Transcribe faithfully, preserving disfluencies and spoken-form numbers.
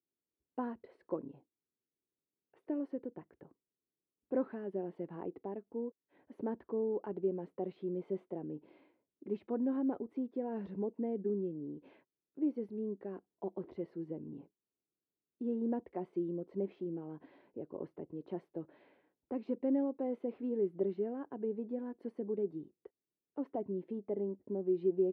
Pád z koně. Stalo se to takto. Procházela se v Hyde Parku s matkou a dvěma staršími sestrami, když pod nohama ucítila hřmotné dunění, vize zmínka o otřesu země. Její matka si jí moc nevšímala, jako ostatně často, takže Penelope se chvíli zdržela, aby viděla, co se bude dít. Ostatní Featheringtonovi živě